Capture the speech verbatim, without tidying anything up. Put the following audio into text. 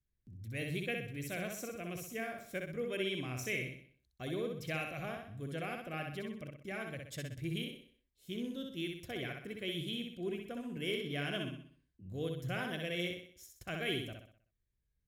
द्व्यधिकद्विसहस्रतमस्य February मासे अयोध्यातः गुजरात् राज्यं प्रत्यागच्छद्भिः हिन्दुतीर्थयात्रिकैः पूरितं रेल्यानं गोध्रानगरे स्थगयितम्।